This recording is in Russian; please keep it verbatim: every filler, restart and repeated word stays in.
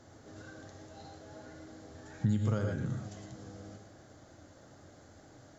Неправильно.